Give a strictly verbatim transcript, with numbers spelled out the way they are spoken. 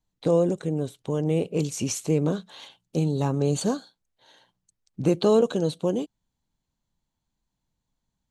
todo lo que nos pone el sistema en la mesa, de todo lo que nos pone,